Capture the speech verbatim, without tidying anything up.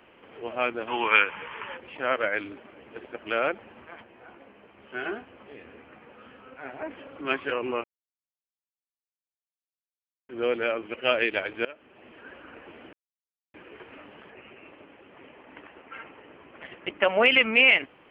وهذا هو شارع الاستقلال. ها؟ ما شاء الله. ذولا أصدقائي الأعزاء. التمويل منين؟